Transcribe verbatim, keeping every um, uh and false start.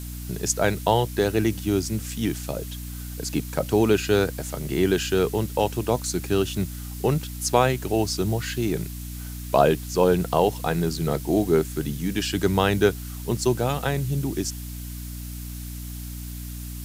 ist ein Ort der religiösen Vielfalt. Es gibt katholische, evangelische und orthodoxe Kirchen und zwei große Moscheen. Bald sollen auch eine Synagoge für die jüdische Gemeinde und sogar ein Hinduist